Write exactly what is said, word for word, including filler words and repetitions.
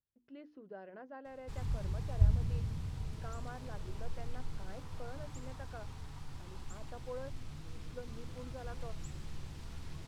इतली सुदारणा जाल्या रे त्या कर्मचाऱ्यामदीं. कामार लागिल्लो तेन्ना कांयच कळनाशिल्लें ताका आनी आतां पळय कितलो निपूण जाला तो.